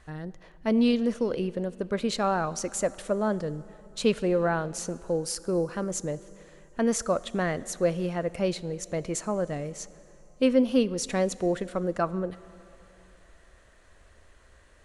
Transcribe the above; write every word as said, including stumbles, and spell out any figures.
and I knew little even of the British Isles except for London, chiefly around St Paul's School, Hammersmith, and the Scotch manse where he had occasionally spent his holidays. Even he was transported from the government